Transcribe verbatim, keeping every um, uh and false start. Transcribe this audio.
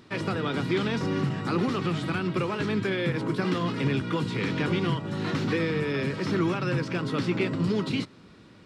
Está de vacaciones, algunos nos estarán probablemente escuchando en el coche, camino de ese lugar de descanso, así que muchísimas